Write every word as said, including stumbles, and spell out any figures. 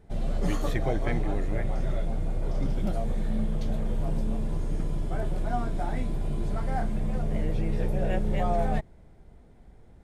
Tu sais quoi le film qu'il va jouer? J'ai fait la